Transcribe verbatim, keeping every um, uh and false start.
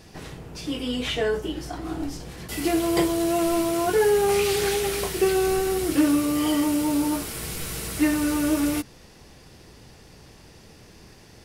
T V show theme songs. Do, do, do, do, do.